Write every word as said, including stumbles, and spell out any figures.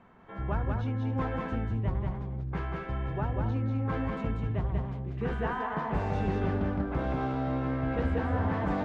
Why would you wanna do that? Why would you wanna do that? Because I